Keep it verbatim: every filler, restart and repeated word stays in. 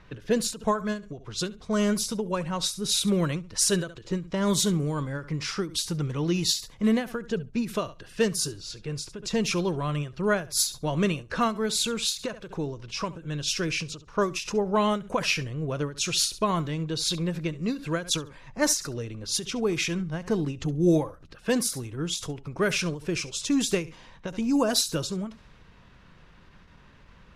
The Defense Department will present plans to the White House this morning to send up to ten thousand more American troops to the Middle East in an effort to beef up defenses against potential Iranian threats, while many in Congress are skeptical of the Trump administration's approach to Iran, questioning whether it's responding to significant new threats or escalating a situation that could lead to war. But defense leaders told congressional officials Tuesday that the U S doesn't want